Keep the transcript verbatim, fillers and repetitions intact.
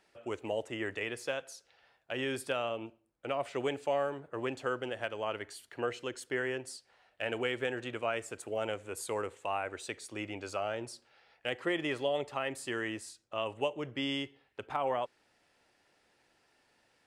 with multi-year data sets. I used um, an offshore wind farm or wind turbine that had a lot of ex commercial experience, and a wave energy device that's one of the sort of five or six leading designs. And I created these long time series of what would be the power out.